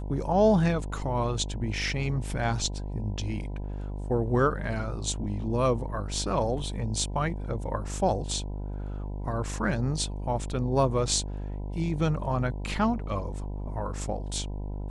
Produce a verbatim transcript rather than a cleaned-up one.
We all have cause to be shamefast indeed, for whereas we love ourselves in spite of our faults, our friends often love us even on account of our faults.